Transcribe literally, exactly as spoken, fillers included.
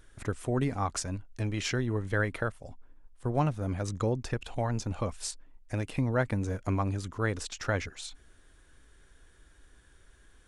after forty oxen, and be sure you are very careful, for one of them has gold-tipped horns and hoofs, and the king reckons it among his greatest treasures.